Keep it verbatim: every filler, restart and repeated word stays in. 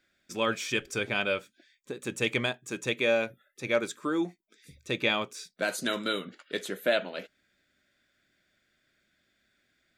his large ship to kind of to, to take him at, to take a take out his crew, take out. That's no moon. It's your family.